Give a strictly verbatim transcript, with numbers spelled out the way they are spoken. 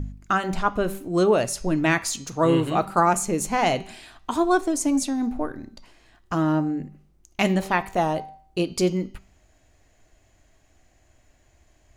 on top of Lewis when Max drove mm-hmm. across his head. All of those things are important. Um, and the fact that it didn't